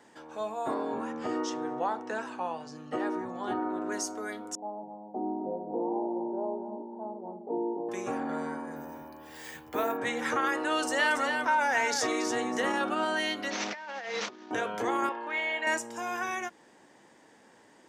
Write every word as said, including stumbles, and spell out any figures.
Oh, she would walk the halls and everyone would whisper and be her. But behind those arrow eyes, she's a devil in disguise. The prom queen has part of